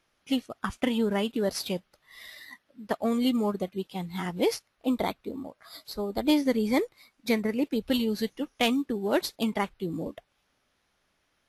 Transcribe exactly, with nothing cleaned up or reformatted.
after you write your step, the only mode that we can have is interactive mode. So that is the reason generally people use it to tend towards interactive mode.